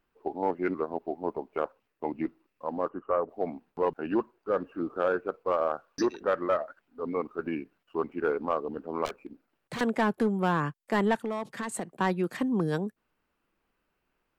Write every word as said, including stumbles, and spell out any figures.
พวกเราเห็นแล้วพวกเราต้องจับต้องยึดเอามาศึกษาคมว่าให้หยุดการซื้อขายสัตว์ป่าหยุดการล่าดำเนินคดีส่วนที่ได้มาก็เป็นทำลายถิ่นท่านกล่าวตืมว่าการลักลอบฆ่าสัตว์ป่าอยู่ขั้นเหมือง